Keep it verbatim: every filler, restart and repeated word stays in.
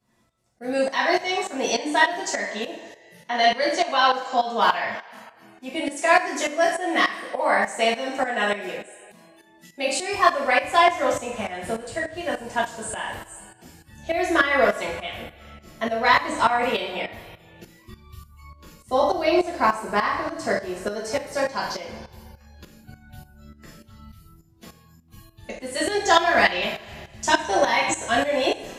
Remove everything from the inside of the turkey and then rinse it well with cold water. You can discard the giblets and neck or save them for another use. Make sure you have the right size roasting pan so the turkey doesn't touch the sides. Here's my roasting pan, and the rack is already in here. Fold the wings across the back of the turkey so the tips are touching. If this isn't done already, tuck the legs underneath